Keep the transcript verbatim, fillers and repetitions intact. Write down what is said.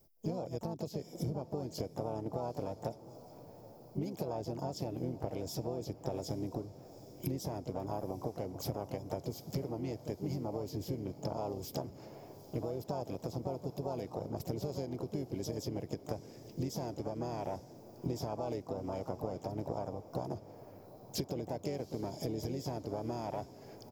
Joo, ja tämä on tosi hyvä pointsi, että tavallaan niin ajatella, että minkälaisen asian ympärille sä voisit tällaisen niin kuin lisääntyvän arvon kokemuksen rakentaa. Että jos firma miettii, että mihin mä voisin synnyttää alustan, niin voi just ajatella, että tässä on paljon puhuttu valikoimasta. Eli se on se niin kuin tyypillinen esimerkki, että lisääntyvä määrä lisää valikoimaa, joka koetaan niin kuin arvokkaana. Sitten oli tämä kertymä, eli se lisääntyvä määrä